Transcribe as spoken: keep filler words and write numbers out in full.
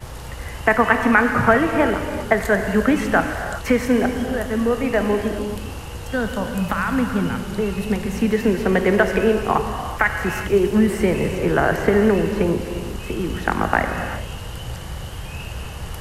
Der går rigtig mange kolde hænder, altså jurister, til sådan at finde ud af, hvad må vi, hvad må vi ikke. I stedet for varme hænder, hvis man kan sige det sådan, som er dem, der skal ind og faktisk øh, udsendes eller sælge nogle ting til E U-samarbejdet.